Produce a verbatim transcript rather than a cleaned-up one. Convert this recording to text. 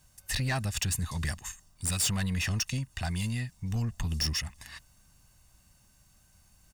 Triada wczesnych objawów. Zatrzymanie miesiączki, plamienie, ból podbrzusza.